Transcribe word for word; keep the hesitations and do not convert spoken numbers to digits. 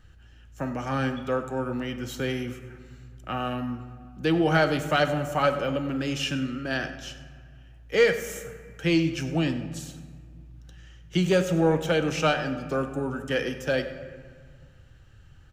from behind. Dark Order made the save. Um, they will have a five on five elimination match. If Page wins, he gets a world title shot and the Dark Order get a tag